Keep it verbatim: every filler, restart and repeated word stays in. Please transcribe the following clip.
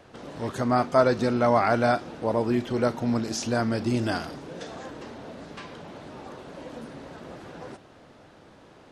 وكما قال جل وعلا: ورضيت لكم الإسلام دينا.